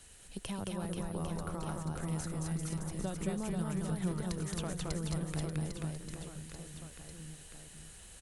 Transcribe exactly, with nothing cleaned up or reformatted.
He cowed away with wild cries and prayers for him. As I drew my knife, I held it to his throat till he went baby.